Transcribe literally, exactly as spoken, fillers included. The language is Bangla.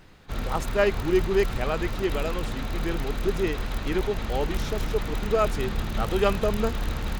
রাস্তায় ঘুরে ঘুরে খেলা দেখিয়ে বেড়ানো শিল্পীদের মধ্যে যে এরকম অবিশ্বাস্য প্রতিভা আছে তা তো জানতাম না।